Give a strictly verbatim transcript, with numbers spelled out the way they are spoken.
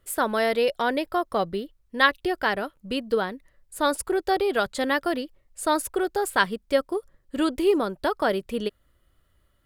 ସମୟରେ ଅନେକ କବି, ନାଟ୍ୟକାର, ବିଦ୍ୱାନ୍ ସଂସ୍କୃତରେ ରଚନା କରି ସଂସ୍କୃତ ସାହିତ୍ୟକୁ ଋଦ୍ଧିମନ୍ତ କରିଥିଲେ ।